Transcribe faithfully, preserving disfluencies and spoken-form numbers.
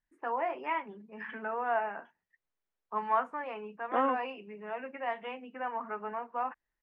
سواء يعني اللي هو هم اصلا يعني فاهمة اللي هو اه. ايه بيشغلوا كده اغاني كده مهرجانات بقى